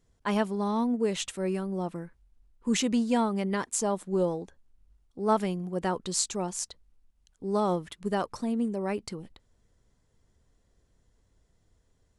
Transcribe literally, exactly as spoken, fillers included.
I have long wished for a young lover, who should be young and not self-willed, loving without distrust, loved without claiming the right to it.